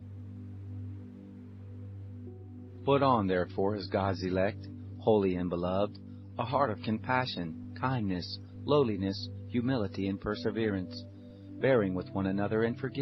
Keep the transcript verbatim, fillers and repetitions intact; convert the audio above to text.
Put on, therefore, as God's elect, holy and beloved, a heart of compassion, kindness, lowliness, humility, and perseverance, bearing with one another and forgiving